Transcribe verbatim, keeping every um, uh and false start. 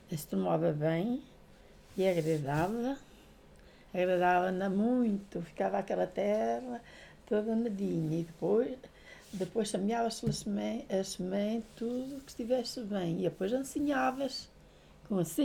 Ele se tomava bem e agradava. Agradava-na muito, ficava aquela terra toda medinha. E depois, depois semeava-se a semente, a semente, tudo que estivesse bem. E depois ensinava-se com assim.